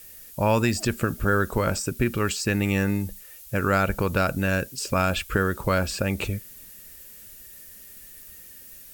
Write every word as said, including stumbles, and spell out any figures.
all these different prayer requests that people are sending in at radical dot net slash prayer requests. I